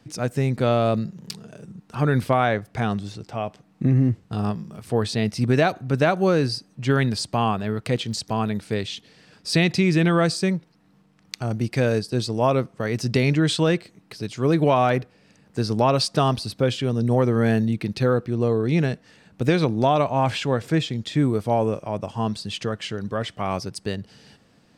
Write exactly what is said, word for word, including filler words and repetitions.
I think um, one hundred five pounds was the top mm-hmm. um, for Santee, but that but that was during the spawn. They were catching spawning fish. Santee is interesting uh, because there's a lot of right. It's a dangerous lake because it's really wide. There's a lot of stumps, especially on the northern end. You can tear up your lower unit, but there's a lot of offshore fishing too with all the all the humps and structure and brush piles that's been